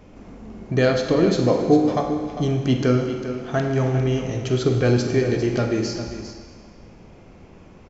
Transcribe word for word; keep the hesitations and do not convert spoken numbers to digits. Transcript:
There are stories about Ho Hak Ean Peter, Han Yong May and Joseph Balestier in the database.